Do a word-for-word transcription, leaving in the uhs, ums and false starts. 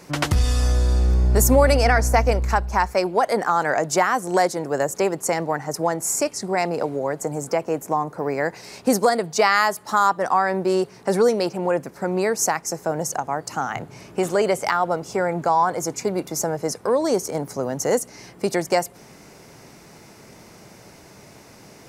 This morning in our second Cup Cafe, what an honor. A jazz legend with us. David Sanborn has won six Grammy Awards in his decades-long career. His blend of jazz, pop, and R and B has really made him one of the premier saxophonists of our time. His latest album, Here and Gone, is a tribute to some of his earliest influences. Features guest